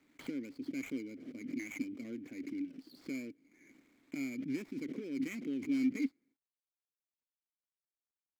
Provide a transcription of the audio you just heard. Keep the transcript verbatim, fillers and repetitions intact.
service, especially with like National Guard type units. So uh, this is a cool example of one.